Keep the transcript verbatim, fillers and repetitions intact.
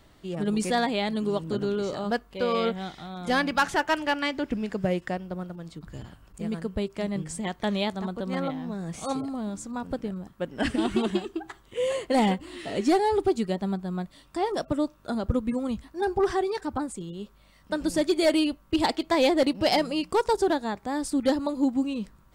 Iya, belum bisa lah ya, nunggu waktu dulu. Okay. Betul. Uh-uh. Jangan dipaksakan karena itu demi kebaikan teman-teman juga. Demi ya kan? Kebaikan dan hmm. kesehatan ya teman-teman ya. Lemes. Lemes, semaput ya Mbak. Benar. Nah, jangan lupa juga teman-teman. Kayak nggak perlu nggak perlu bingung nih. enam puluh harinya kapan sih? Tentu hmm. saja dari pihak kita ya, dari P M I Kota Surakarta sudah menghubungi